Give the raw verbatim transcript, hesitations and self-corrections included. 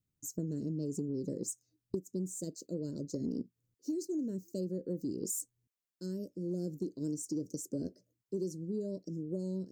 from my amazing readers. It's been such a wild journey. Here's one of my favorite reviews. I love the honesty of this book. It is real and raw